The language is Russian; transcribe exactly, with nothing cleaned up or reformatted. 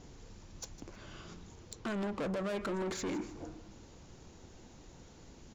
А ну-ка, давай-ка мультфильм.